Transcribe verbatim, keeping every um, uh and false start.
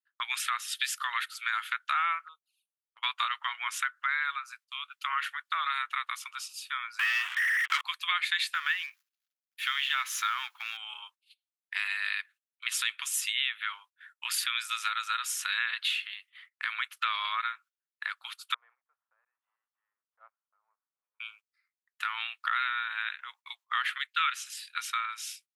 alguns traços psicológicos meio afetados, voltaram com algumas sequelas e tudo, então eu acho muito da hora a retratação desses filmes. E eu curto bastante também filmes de ação, como é, Missão Impossível, os filmes do zero zero sete, é muito da hora. Eu curto também muita série de ação, assim. Então, cara, eu, eu acho muito da hora esses, essas,